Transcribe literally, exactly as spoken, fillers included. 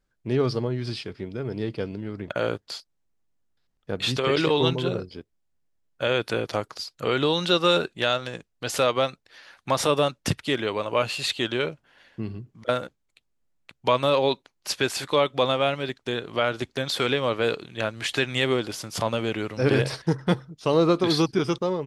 Niye o zaman yüz iş yapayım değil mi? Niye kendimi yorayım? Evet. Ya bir İşte öyle teşvik olmalı olunca bence. evet evet haklısın. Öyle olunca da yani mesela ben masadan tip geliyor bana, bahşiş geliyor. Hı hı. Ben bana o spesifik olarak bana vermedikleri verdiklerini söylemiyor ve yani müşteri niye böylesin sana veriyorum diye Evet. Sana zaten üst uzatıyorsa tamam.